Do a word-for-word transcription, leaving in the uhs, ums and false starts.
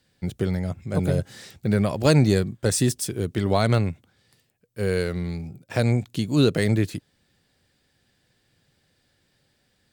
indspilninger. Men, okay. øh, men den oprindelige bassist, øh, Bill Wyman, øh, han gik ud af bandet